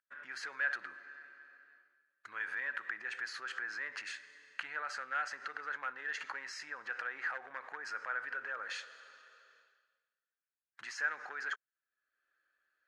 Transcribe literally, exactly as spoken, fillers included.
E o seu método? No evento, pedi às pessoas presentes que relacionassem todas as maneiras que conheciam de atrair alguma coisa para a vida delas. Disseram coisas